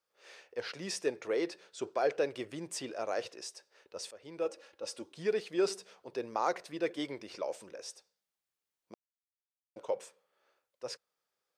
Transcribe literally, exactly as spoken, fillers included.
Erschließ den Trade, sobald dein Gewinnziel erreicht ist. Das verhindert, dass du gierig wirst und den Markt wieder gegen dich laufen lässt. Kopf. Das